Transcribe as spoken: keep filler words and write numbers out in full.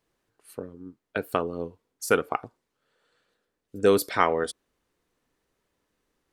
from a fellow cinephile. Those powers